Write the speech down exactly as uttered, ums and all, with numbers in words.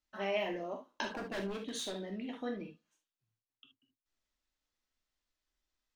apparaît alors accompagné de son ami René.